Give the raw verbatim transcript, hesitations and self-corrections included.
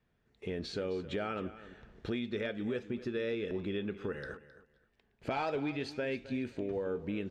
And so, John, I'm pleased to have you with me today, and we'll get into prayer. Father, we just thank you for being